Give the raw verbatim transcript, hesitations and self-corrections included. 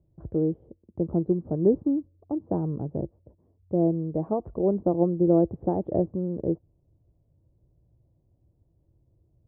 durch den Konsum von Nüssen und Samen ersetzt. Denn der Hauptgrund, warum die Leute Fleisch essen, ist